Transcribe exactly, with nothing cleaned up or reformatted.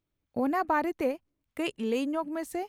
ᱚᱱᱟ ᱵᱟᱨᱮᱛᱮ ᱠᱟᱹᱪ ᱞᱟᱹᱭ ᱧᱚᱜᱽ ᱢᱮᱥᱮ ᱾